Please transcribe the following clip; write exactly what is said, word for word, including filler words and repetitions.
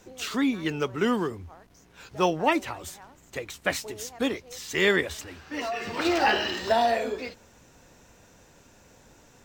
tree in the Blue Room. The White House takes festive spirit seriously. Hello.